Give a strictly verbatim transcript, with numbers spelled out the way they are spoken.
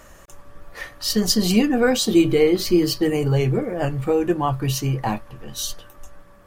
Since his university days he has been a labour and pro-democracy activist.